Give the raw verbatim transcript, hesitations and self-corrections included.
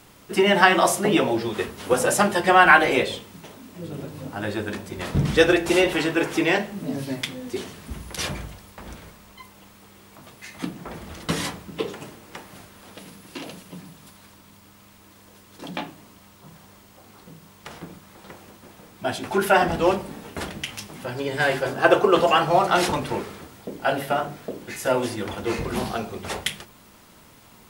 التنين هاي الأصلية موجودة، بس قسمتها كمان على إيش؟ على جذر التنين. جذر التنين في جذر التنين تين. ماشي، الكل فاهم هدول؟ فاهمين هاي؟ فاهم. هذا كله طبعا هون ان كنترول. الفا بتساوي زيرو، هدول كلهم ان كنترول.